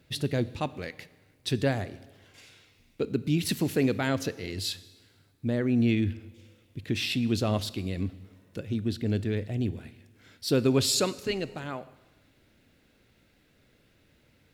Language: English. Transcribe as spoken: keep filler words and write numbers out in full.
to go public today. But the beautiful thing about it is Mary knew, because she was asking him, that he was going to do it anyway. So there was something about